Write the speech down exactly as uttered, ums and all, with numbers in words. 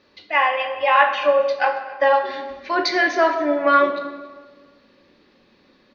Palametyat wrote Up the foothills of Mount